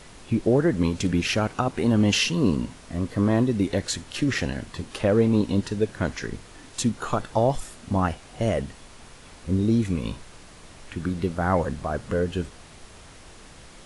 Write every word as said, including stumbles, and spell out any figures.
He ordered me to be shut up in a machine, and commanded the executioner to carry me into the country, to cut off my head, and leave me to be devoured by birds of